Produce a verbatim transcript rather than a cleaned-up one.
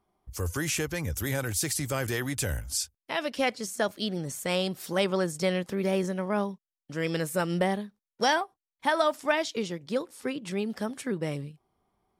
for free shipping and three sixty-five day returns. Ever catch yourself eating the same flavorless dinner three days in a row? Dreaming of something better? Well, HelloFresh is your guilt-free dream come true, baby.